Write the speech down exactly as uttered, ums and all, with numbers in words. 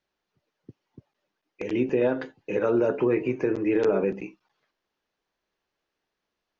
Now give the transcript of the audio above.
Eliteak eraldatu egiten direla beti.